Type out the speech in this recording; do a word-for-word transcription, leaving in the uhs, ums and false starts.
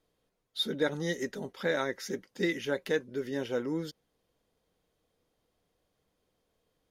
Ce dernier étant prêt à accepter, Jaquette devient jalouse.